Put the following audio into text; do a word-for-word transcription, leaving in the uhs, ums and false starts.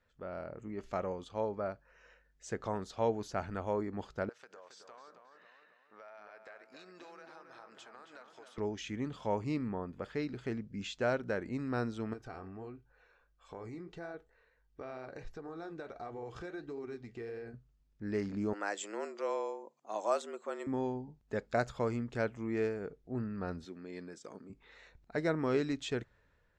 و روی فرازها و سکانس‌ها و صحنه‌های مختلف داستان و در این دوره هم همچنان در خسرو و شیرین خواهیم ماند و خیلی خیلی بیشتر در این منظومه تأمل خواهیم کرد و احتمالاً در اواخر دوره دیگه لیلی و مجنون را آغاز میکنیم و دقت خواهیم کرد روی اون منظومه نظامی. اگر مایلید شرکت